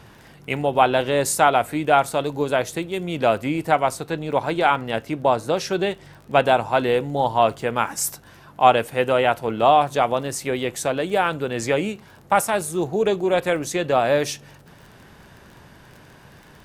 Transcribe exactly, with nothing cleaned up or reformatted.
این مبلغ سلفی در سال گذشته میلادی توسط نیروهای امنیتی بازداشت شده و در حال محاکمه است. عارف هدایت الله، جوان سی و یک ساله اندونزیایی، پس از ظهور گروه تروریستی داعش